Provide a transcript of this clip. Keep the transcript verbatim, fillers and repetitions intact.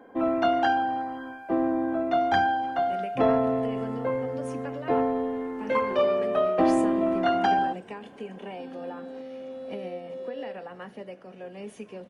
Nelle carte, quando, quando si parlava, parlava naturalmente di Bersani, di mettere le carte in regola. Eh, quella era la mafia dei Corleonesi che